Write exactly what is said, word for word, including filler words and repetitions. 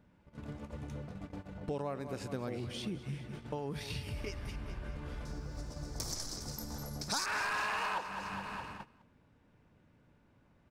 Porroan entaz eten baki. Oh shit. Oh shit.